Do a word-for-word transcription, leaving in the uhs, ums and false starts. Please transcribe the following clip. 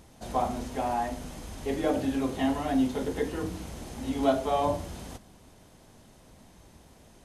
Spotting this guy. If you have a digital camera and you took a picture of the U F O,